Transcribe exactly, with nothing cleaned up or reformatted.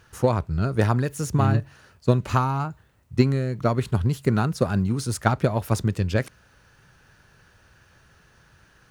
vorhatten. Ne? Wir haben letztes Mal mhm. so ein paar Dinge, glaube ich, noch nicht genannt, so an News. Es gab ja auch was mit den Jack.